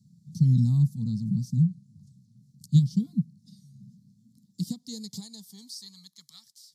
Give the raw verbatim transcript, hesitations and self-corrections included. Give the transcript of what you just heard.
Pray Love oder sowas, ne? Ja, schön. Ich habe dir eine kleine Filmszene mitgebracht.